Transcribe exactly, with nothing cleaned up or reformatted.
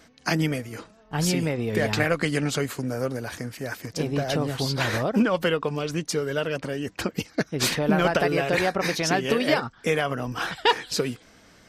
Año y medio. Año sí, y medio te ya. Te aclaro que yo no soy fundador de la agencia hace ochenta años. ¿He dicho años. fundador? No, pero como has dicho, de larga trayectoria. ¿He dicho de larga no trayectoria larga. profesional sí, tuya? Era, era broma. Soy